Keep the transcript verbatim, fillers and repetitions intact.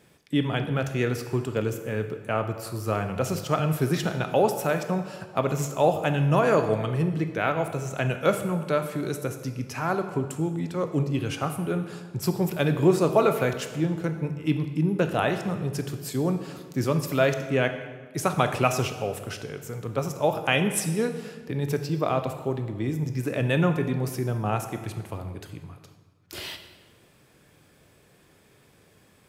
eben ein immaterielles kulturelles Erbe zu sein. Und das ist schon an und für sich schon eine Auszeichnung, aber das ist auch eine Neuerung im Hinblick darauf, dass es eine Öffnung dafür ist, dass digitale Kulturgüter und ihre Schaffenden in Zukunft eine größere Rolle vielleicht spielen könnten, eben in Bereichen und Institutionen, die sonst vielleicht eher, ich sag mal, klassisch aufgestellt sind. Und das ist auch ein Ziel der Initiative Art of Coding gewesen, die diese Ernennung der Demoszene maßgeblich mit vorangetrieben hat.